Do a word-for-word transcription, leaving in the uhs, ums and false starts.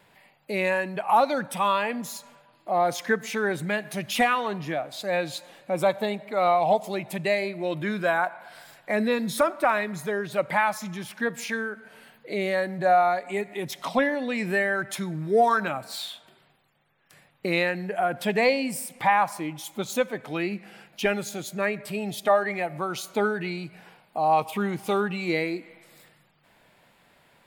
And other times, uh, Scripture is meant to challenge us, as, as I think uh, hopefully today we'll do that. And then sometimes there's a passage of Scripture and uh, it, it's clearly there to warn us. And uh, today's passage, specifically Genesis nineteen, starting at verse thirty uh, through thirty-eight,